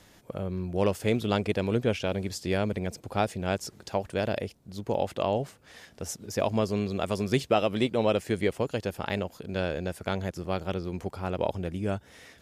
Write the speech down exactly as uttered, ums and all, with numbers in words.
ähm, Wall of Fame, so lange geht am Olympiastadion, gibst du ja, mit den ganzen Pokalfinals taucht Werder echt super oft auf. Das ist ja auch mal so ein, so ein, einfach so ein sichtbarer Beleg nochmal dafür, wie erfolgreich der Verein auch in der, in der Vergangenheit so war, gerade so im Pokal, aber auch in der Liga.